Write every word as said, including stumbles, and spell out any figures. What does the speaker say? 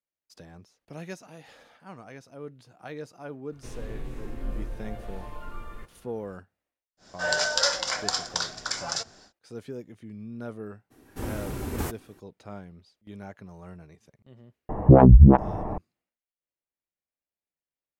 stance. But I guess I, I don't know. I guess I would, I guess I would say that you can be thankful for difficult times. Because I feel like if you never have difficult times, you're not going to learn anything. Mm-hmm. Um,